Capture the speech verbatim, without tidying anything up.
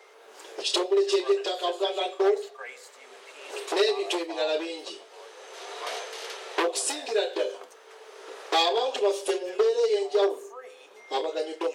ekitongole ky'eby'ettaka Buganda Land Board n'ebintu ebirala bingi. Okusingira ddala abantu baffe mu mbeera ey'enjawulo abaganyuddwa